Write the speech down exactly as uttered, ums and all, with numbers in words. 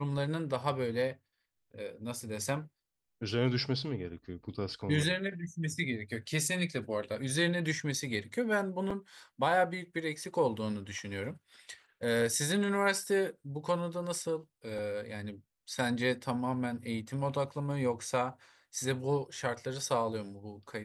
durumlarının daha böyle e, nasıl desem Üzerine düşmesi mi gerekiyor bu tarz konuların? üzerine düşmesi gerekiyor. Kesinlikle bu arada üzerine düşmesi gerekiyor. Ben bunun bayağı büyük bir eksik olduğunu düşünüyorum. Ee, sizin üniversite bu konuda nasıl? Ee, yani sence tamamen eğitim odaklı mı yoksa size bu şartları sağlıyor mu bu kayıt